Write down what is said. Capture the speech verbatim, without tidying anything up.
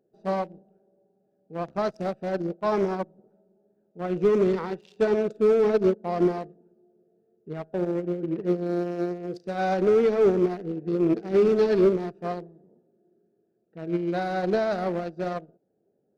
وخسف القمر وجمع الشمس والقمر يقول الإنسان يومئذ أين المفر كلا لا وزر